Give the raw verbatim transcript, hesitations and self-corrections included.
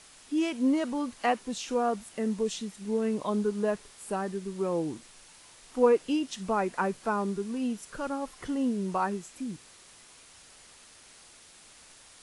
He had nibbled at the shrubs and bushes growing on the left side of the road, for at each bite I found the leaves cut off clean by his teeth.